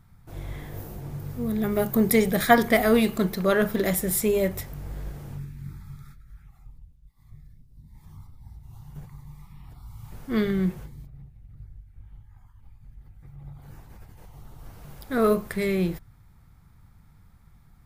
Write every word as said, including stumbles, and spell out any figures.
ولا ما كنتش دخلت قوي، كنت بره في الاساسيات؟ امم. اوكي.